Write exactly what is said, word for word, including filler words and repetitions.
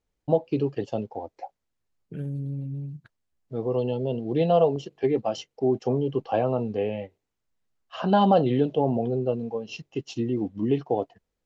먹기도 괜찮을 것 같아. 음, 왜 그러냐면 우리나라 음식 되게 맛있고 종류도 다양한데 하나만 일 년 동안 먹는다는 건 쉽게 질리고 물릴 것 같아.